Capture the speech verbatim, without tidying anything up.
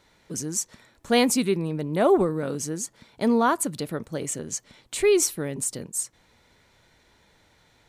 roses, plants you didn't even know were roses, in lots of different places. Trees, for instance.